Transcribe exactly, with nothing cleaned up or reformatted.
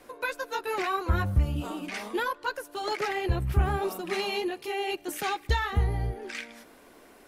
Brush the fuck around my feet. No pockets full of grain of crumbs, the winner cake, the soft